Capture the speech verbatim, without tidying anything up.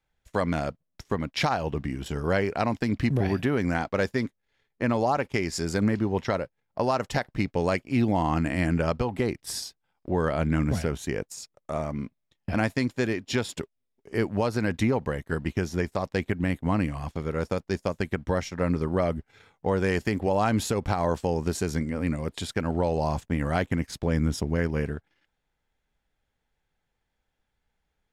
from a from a child abuser, right? I don't think people right. were doing that, but I think in a lot of cases, and maybe we'll try to, a lot of tech people like Elon and uh, Bill Gates were unknown right. associates. Um, yeah. And I think that it just, it wasn't a deal breaker because they thought they could make money off of it. I thought they thought they could brush it under the rug, or they think, well, I'm so powerful, this isn't, you know, it's just going to roll off me, or I can explain this away later.